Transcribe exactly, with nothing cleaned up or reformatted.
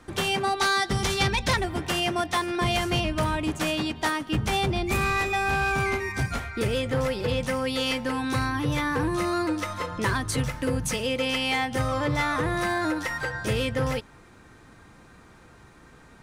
కేమో మాధుర్యమే తనువుకేమో తన్మయమే వాడి చేయి తాకితేనే నాలో ఏదో ఏదో ఏదో మాయా నా చుట్టూ చేరే అదోలా ఏదో